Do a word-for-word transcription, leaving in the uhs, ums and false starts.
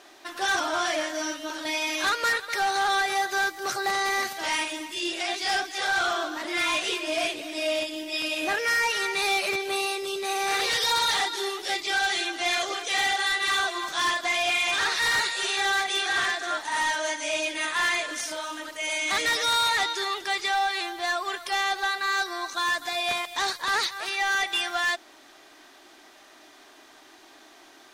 أمرك هايض مخلاق فانتي أجبتو مرنا إلي إلي مرنا إلي المينين أنا كجوين بوجرنا وقاضي أها إيادي غاتو آوذينا أي أصومتي أنا قواتون كجوين بوركبنا وقاضي أها إيادي غاتو